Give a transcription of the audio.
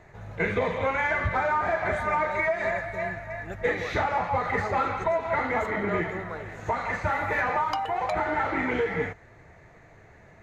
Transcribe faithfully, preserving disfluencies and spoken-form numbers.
इन दोस्तों ने उठाया है, फैसला किए, इंशाअल्लाह पाकिस्तान को कामयाबी मिलेगी, पाकिस्तान के अवाम को कामयाबी मिलेगी।